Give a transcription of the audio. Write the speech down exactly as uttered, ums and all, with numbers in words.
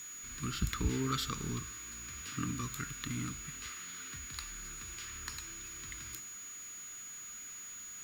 और इसे थोड़ा सा और लंबा करते हैं यहाँ पे।